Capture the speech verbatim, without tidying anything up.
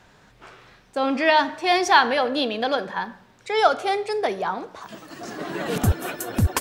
总之，天下没有匿名的论坛，只有天真的羊盘。